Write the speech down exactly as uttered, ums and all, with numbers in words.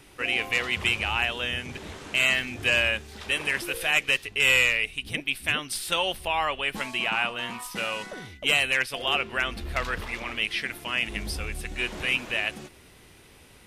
already a very big island, and uh, then there's the fact that uh, he can be found so far away from the island, so yeah, there's a lot of ground to cover if you want to make sure to find him, so it's a good thing that